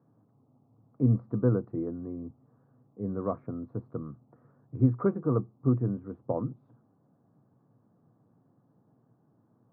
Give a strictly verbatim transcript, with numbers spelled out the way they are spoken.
instability in the in the Russian system. He's critical of Putin's response.